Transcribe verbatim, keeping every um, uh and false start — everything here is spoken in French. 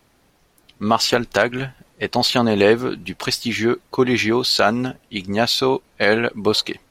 Marcial Tagle est ancien élève du prestigieux Colegio San Ignacio El Bosque.